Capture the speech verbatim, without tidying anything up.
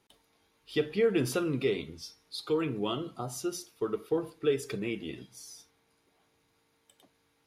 He appeared in seven games, scoring one assist for the fourth-place Canadiens.